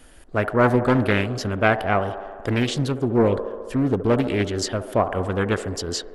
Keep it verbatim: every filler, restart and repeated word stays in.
Like rival gun gangs in a back alley, the nations of the world through the bloody ages have fought over their differences.